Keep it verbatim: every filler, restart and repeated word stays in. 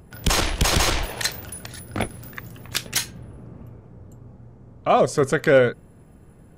Oh, so it's like a